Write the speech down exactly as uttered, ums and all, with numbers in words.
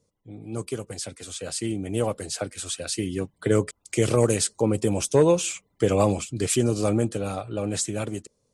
No quiero pensar que eso sea así, me niego a pensar que eso sea así. Yo creo que errores cometemos todos, pero vamos, defiendo totalmente la, la honestidad arbitral.